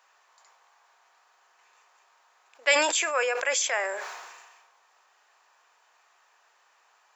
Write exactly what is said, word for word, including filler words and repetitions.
Да ничего, я прощаю.